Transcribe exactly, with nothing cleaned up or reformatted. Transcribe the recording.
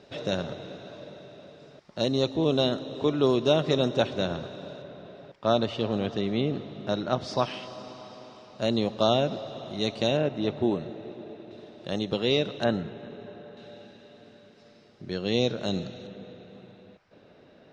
تحتها، أن يكون كله داخلا تحتها. قال الشيخ ابن عثيمين: الأفصح أن يقال يكاد يكون، يعني بغير أن بغير أن